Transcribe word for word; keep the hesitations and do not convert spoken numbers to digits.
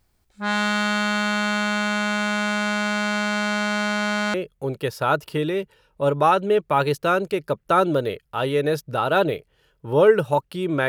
उनके साथ खेले और बाद में पाकिस्तान के कप्तान बने आई एन एस दारा ने वर्ल्ड हॉकी